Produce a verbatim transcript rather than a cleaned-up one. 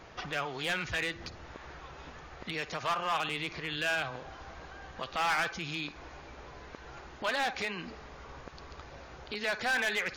وحده ينفرد ليتفرغ لذكر الله وطاعته. ولكن إذا كان الاعتقاد